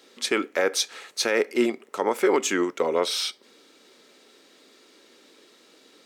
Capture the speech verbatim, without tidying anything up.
til at tage en komma femogtyve dollars